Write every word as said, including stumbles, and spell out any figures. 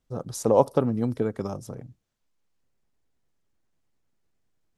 لا بس لو اكتر من يوم كده كده هزهق يعني.